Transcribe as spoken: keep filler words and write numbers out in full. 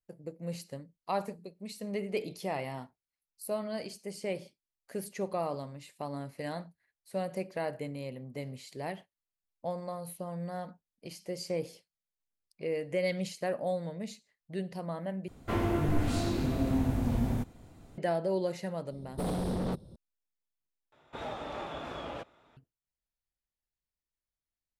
Bıkmıştım. Artık bıkmıştım dedi de iki ay ha. Sonra işte şey kız çok ağlamış falan filan. Sonra tekrar deneyelim demişler. Ondan sonra işte şey e, denemişler olmamış. Dün tamamen bir daha da ulaşamadım ben.